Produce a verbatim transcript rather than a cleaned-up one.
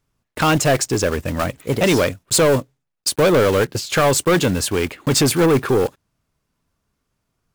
Context is everything, right? It is. Anyway, so spoiler alert, it's Charles Spurgeon this week, which is really cool.